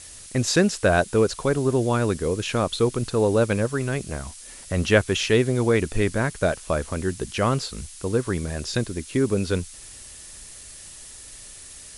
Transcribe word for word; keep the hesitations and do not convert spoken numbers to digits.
And since that, though it's quite a little while ago, the shop's open till eleven every night now, and Jeff is shaving away to pay back that five hundred that Johnson, the livery man, sent to the Cubans, and